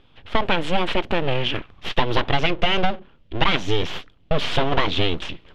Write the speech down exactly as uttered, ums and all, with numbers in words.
Fantasia sertaneja. Estamos apresentando Brasis, o som da gente.